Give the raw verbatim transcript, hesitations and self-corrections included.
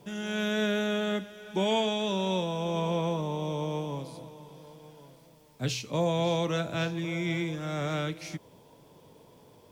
باز اشعار علی اکبر